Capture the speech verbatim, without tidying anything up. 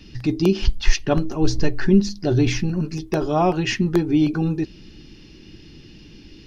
Das Gedicht stammt aus der künstlerischen und literarischen Bewegung des